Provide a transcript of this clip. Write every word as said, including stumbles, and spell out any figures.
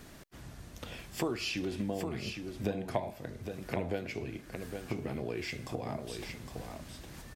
First she was moaning, First she was then moaning, coughing, then coughing, and eventually, and eventually her ventilation collapsed. Ventilation collapsed.